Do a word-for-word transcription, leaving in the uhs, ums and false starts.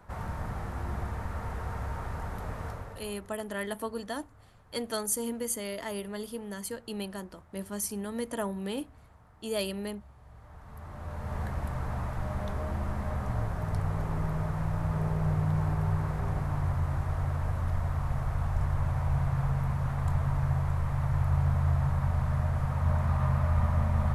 eh, para entrar a la facultad. Entonces empecé a irme al gimnasio y me encantó, me fascinó, me traumé y de ahí me...